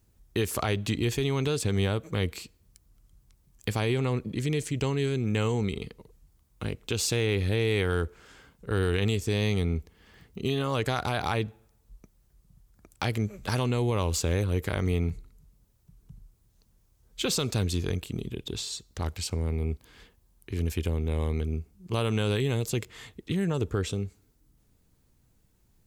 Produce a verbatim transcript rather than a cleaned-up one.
if I do, if anyone does hit me up, like, if I don't know, even if you don't even know me, like, just say hey or or anything, and you know, like I I I, I can I don't know what I'll say. Like, I mean, just sometimes you think you need to just talk to someone, and even if you don't know them, and let them know that, you know, it's like you're another person.